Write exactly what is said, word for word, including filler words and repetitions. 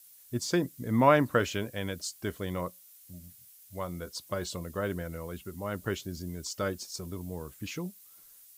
it seemed, in my impression, and it's definitely not one that's based on a great amount of knowledge, but my impression is in the States it's a little more official.